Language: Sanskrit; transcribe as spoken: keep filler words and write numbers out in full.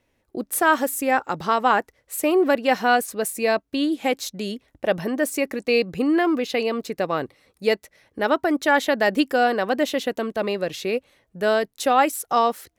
उत्साहस्य अभावात्, सेन् वर्यः स्वस्य पी.एच्.डी. प्रबन्धस्य कृते भिन्नं विषयं चितवान्, यत् नवपञ्चाशदधिक नवदशशतं तमे वर्षे द चाय्स् आफ्